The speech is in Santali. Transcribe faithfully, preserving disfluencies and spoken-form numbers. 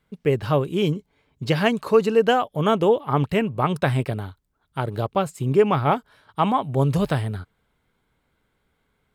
ᱯᱮ ᱫᱷᱟᱣ ᱤᱧ ᱡᱟᱦᱟᱸᱧ ᱠᱷᱚᱡ ᱞᱮᱫᱟ ᱚᱱᱟ ᱫᱚ ᱟᱢ ᱴᱷᱮᱱ ᱵᱟᱝ ᱛᱟᱦᱮᱸ ᱠᱟᱱᱟ ᱟᱨ ᱜᱟᱯᱟ ᱥᱤᱸᱜᱮ ᱢᱟᱦᱟ ᱟᱢᱟᱜ ᱵᱚᱱᱫᱷᱚ ᱛᱟᱦᱮᱱᱟ ᱾